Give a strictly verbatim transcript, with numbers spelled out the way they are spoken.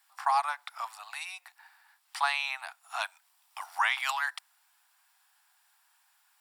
product of the league playing a, a regular